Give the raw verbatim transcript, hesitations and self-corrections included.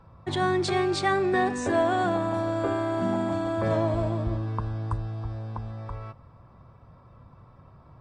装坚强的走，